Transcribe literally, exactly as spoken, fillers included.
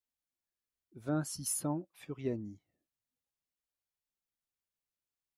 vingt, six cents, Furiani